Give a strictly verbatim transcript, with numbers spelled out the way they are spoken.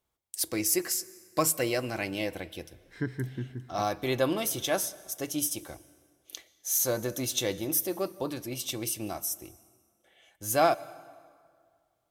SpaceX постоянно роняет ракеты. А передо мной сейчас статистика с две тысячи одиннадцатый год по две тысячи восемнадцатый. За